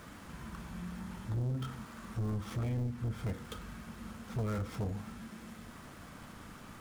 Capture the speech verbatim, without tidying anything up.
Gold reframe effect, Fire four.